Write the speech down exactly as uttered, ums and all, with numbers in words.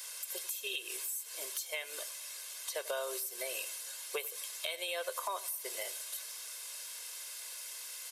the T's in Tim Tebow's name with any other consonant?